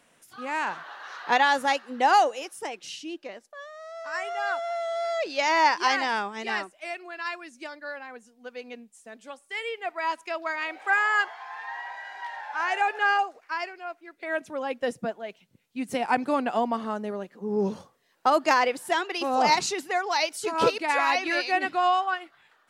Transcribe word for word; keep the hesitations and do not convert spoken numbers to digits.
Yeah. And I was like, no, it's like chic as fuck. I know. Yeah, yes, I know, I know. Yes, and when I was younger and I was living in Central City, Nebraska, where I'm from, I don't know, I don't know if your parents were like this, but like you'd say, I'm going to Omaha, and they were like, ooh. Oh, God, if somebody oh. flashes their lights, you oh keep God, driving. You're going to go on.